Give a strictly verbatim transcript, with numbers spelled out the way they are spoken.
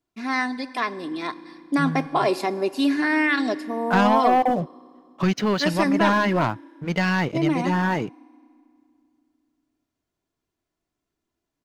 ห้างด้วยกันอย่างเงี้ยนางไปปล่อยอืมฉันไว้ที่ห้างอะเธอ้าอวเฮ้ยเธอแล้ฉันว่าไม่ได้วฉันแบบว่ะไม่ได้อันใช่ไหมเนี้ยไม่ได้